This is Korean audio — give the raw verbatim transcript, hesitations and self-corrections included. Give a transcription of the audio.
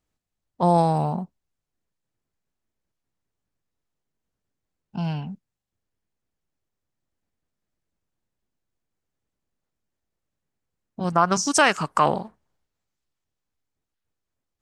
어, 응, 어, 나는 후자에 가까워.